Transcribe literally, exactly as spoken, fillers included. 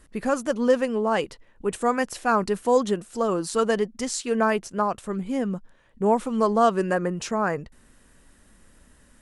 because that living light, which from its fount effulgent flows, so that it disunites not from him, nor from the love in them enshrined,